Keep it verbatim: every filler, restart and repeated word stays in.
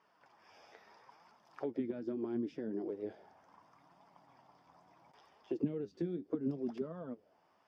Hope you guys don't mind me sharing it with you. Just noticed too, he put an old jar of